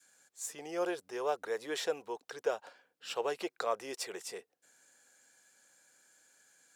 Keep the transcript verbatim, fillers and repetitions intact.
সিনিয়রের দেওয়া গ্র্যাজুয়েশন বক্তৃতা সবাইকে কাঁদিয়ে ছেড়েছে।